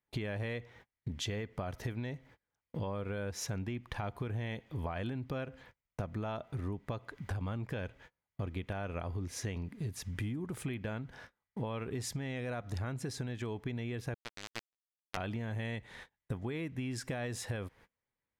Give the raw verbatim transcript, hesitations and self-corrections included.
किया है जय पार्थिव ने और संदीप ठाकुर हैं वायलिन पर, तबला रूपक धमानकर और guitar Rahul Singh. It's beautifully done. और इसमें अगर आप ध्यान से सुने जो ओपी नैयर साहब तालियां हैं, the way these guys have